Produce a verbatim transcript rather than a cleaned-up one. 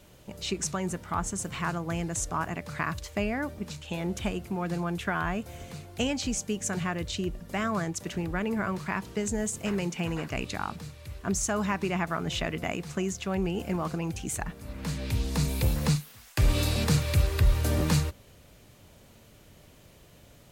She explains the process of how to land a spot at a craft fair, which can take more than one try. And she speaks on how to achieve balance between running her own craft business and maintaining a day job. I'm so happy to have her on the show today. Please join me in welcoming Tisa.